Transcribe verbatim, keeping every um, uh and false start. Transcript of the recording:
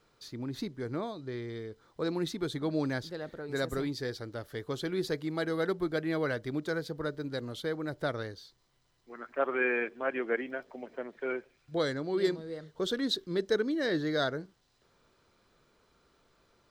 y municipios, ¿no? De, o de municipios y comunas de la provincia de, la provincia sí. de Santa Fe. José Luis, aquí Mario Garopo y Karina Volati. Muchas gracias por atendernos. ¿eh? Buenas tardes. Buenas tardes, Mario, Karina. ¿Cómo están ustedes? Bueno, muy bien. bien. Muy bien. José Luis, me termina de llegar